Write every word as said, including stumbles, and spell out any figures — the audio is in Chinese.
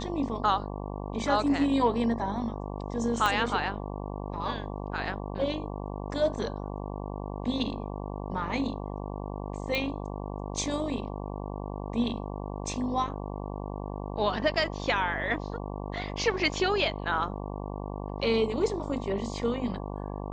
是蜜蜂。好，你需要听听我给你的答案吗？就是好呀，好呀，好，嗯，好呀。嗯、A 鸽子 ，B 蚂蚁 ，C 蚯蚓 ，D 青蛙。我的个天儿，是不是蚯蚓呢？哎，你为什么会觉得是蚯蚓呢？